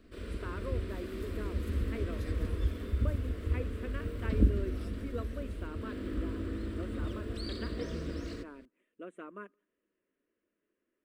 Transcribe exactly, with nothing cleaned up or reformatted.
สาโรคใดที่เจ้าให้เราไม่ได้ไม่มีใครชนะใดเลยที่เราไม่สามารถทำได้เราสามารถชนะได้ทุกสถานการณ์เราสามารถ